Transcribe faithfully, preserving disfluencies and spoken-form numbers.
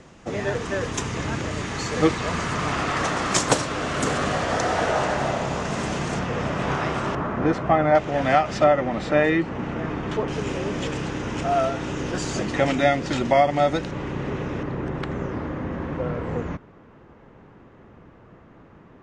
This pineapple on the outside I want to save. Uh, this is coming down through the bottom of it.